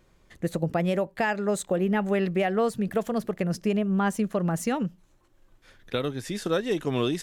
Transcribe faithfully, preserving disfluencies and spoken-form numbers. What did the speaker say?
Nuestro compañero Carlos Colina vuelve a los micrófonos porque nos tiene más información. Claro que sí, Soraya, y como lo dice